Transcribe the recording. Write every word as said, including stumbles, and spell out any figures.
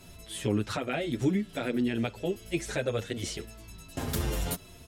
sur le travail voulu par Emmanuel Macron, extrait dans votre édition.